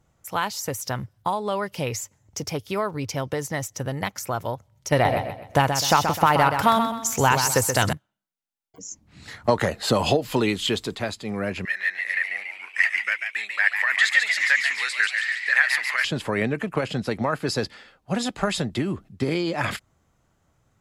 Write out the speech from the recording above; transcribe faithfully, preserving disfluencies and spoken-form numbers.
slash system, all lowercase, to take your retail business to the next level today. That's, That's shopify.com slash system. Okay, so hopefully it's just a testing regimen and, and it won't being back for. I'm just getting some text from listeners that have some questions for you, and they're good questions. Like Marfa says, what does a person do day after